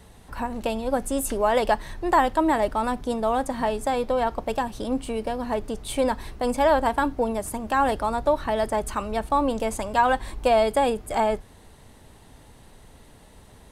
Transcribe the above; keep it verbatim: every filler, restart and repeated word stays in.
強勁嘅一個支持位嚟嘅。咁但係今日嚟講啦，見到咧就係即係都有一個比較顯著嘅一個係跌穿啊。並且咧，睇翻半日成交嚟講啦，都係啦，就係尋日方面嘅成交咧嘅即係誒。